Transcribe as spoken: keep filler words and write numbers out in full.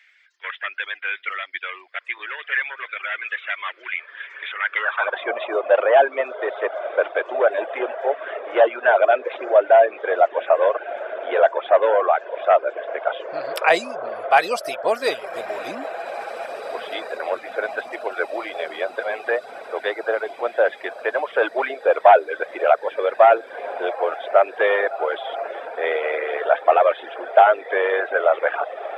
constantemente dentro del ámbito educativo. Y luego tenemos lo que realmente se llama bullying, que son aquellas agresiones y donde realmente se perpetúa en el tiempo y hay una gran desigualdad entre el acosador y el acosado o la acosada en este caso. ¿Hay varios tipos de, de bullying? Pues sí, tenemos diferentes tipos de bullying. Evidentemente, lo que hay que tener en cuenta es que tenemos el bullying verbal, es decir, el acoso verbal, el constante, pues, eh, las palabras insultantes, las vejaciones